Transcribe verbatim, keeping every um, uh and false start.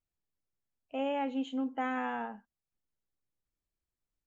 É, a gente não tá.